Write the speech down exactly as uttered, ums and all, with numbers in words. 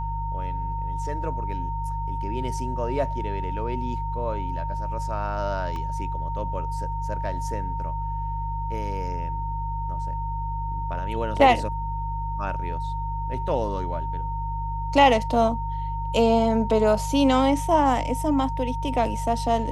o en, en el centro, porque el, el que viene cinco días quiere ver el Obelisco y la Casa Rosada y así, como todo por cerca del centro. Eh, no sé, para mí Buenos Aires son barrios, es todo igual, pero... Claro, es todo. Eh, pero sí, ¿no? Esa, esa más turística quizás ya